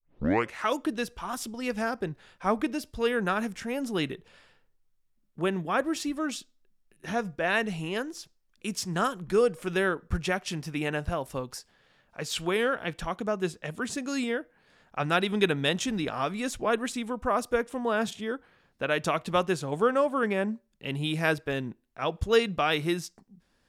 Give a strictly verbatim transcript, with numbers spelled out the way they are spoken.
Like, how could this possibly have happened? How could this player not have translated? When wide receivers have bad hands, it's not good for their projection to the N F L, folks. I swear I've talked about this every single year. I'm not even going to mention the obvious wide receiver prospect from last year that I talked about this over and over again, and he has been outplayed by his